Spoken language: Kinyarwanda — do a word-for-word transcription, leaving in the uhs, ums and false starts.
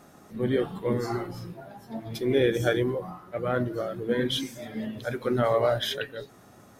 Muri iyo kontineri harimo abandi bantu benshi ariko ntawabashaga